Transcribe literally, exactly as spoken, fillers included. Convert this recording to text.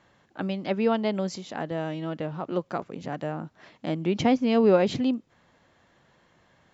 I mean everyone there knows each other you know they'll help look out for each other and during Chinese New Year we will actually